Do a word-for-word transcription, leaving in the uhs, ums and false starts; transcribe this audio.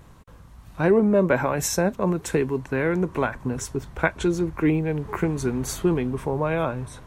I remember how I sat on the table there in the blackness, with patches of green and crimson swimming before my eyes.